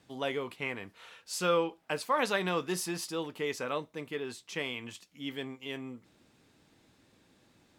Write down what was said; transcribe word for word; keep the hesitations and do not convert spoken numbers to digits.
Lego canon. So as far as I know, this is still the case. I don't think it has changed even in